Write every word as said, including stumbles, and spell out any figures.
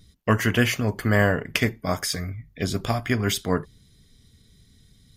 or traditional Khmer kickboxing, is a popular sport.